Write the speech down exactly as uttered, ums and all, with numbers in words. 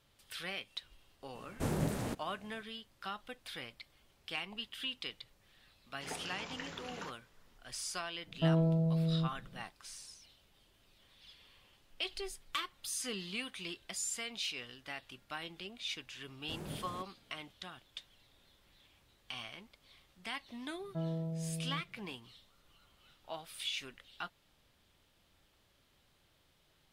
thread or ordinary carpet thread can be treated by sliding it over a solid lump of hard wax. It is absolutely essential that the binding should remain firm and taut, and that no slackening off should occur.